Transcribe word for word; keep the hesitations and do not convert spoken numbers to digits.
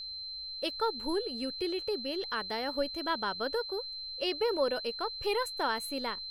ଏକ ଭୁଲ୍ utility bill ଆଦାୟ ହୋଇଥିବା ବାବଦକୁ ଏବେ ମୋର ଏକ ଫେରସ୍ତ ଆସିଲା।